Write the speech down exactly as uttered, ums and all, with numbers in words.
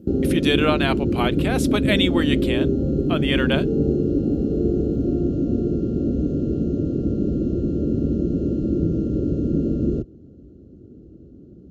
if you did it on Apple Podcasts, but anywhere you can on the internet.